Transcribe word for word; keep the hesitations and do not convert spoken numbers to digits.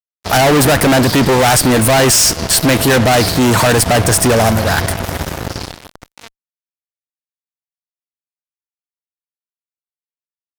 I always recommend to people who ask me advice, just make your bike the hardest bike to steal on the rack.